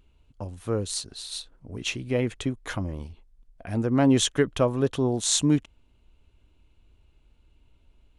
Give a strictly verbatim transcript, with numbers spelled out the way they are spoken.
of verses, which he gave to Cummie, and the manuscript of Little Smoot